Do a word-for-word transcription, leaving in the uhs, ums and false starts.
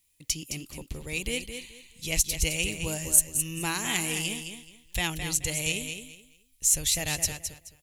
Incorporated. Yesterday was my Founders Day, so shout out to